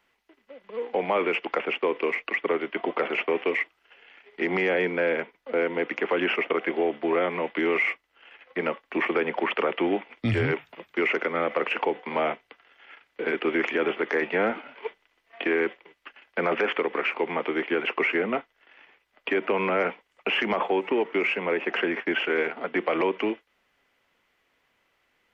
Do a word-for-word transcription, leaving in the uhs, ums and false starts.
ομάδες του καθεστώτος, του στρατιωτικού καθεστώτος. Η μία είναι ε, με επικεφαλή στο στρατηγό Μπουράν, ο οποίος είναι από του Σουδανικού στρατού mm-hmm. και ο οποίος έκανε ένα πραξικόπημα ε, το δύο χιλιάδες δεκαεννιά και ένα δεύτερο πραξικόπημα το δύο χιλιάδες είκοσι ένα και τον ε, σύμμαχό του, ο οποίος σήμερα έχει εξελιχθεί σε αντίπαλό του,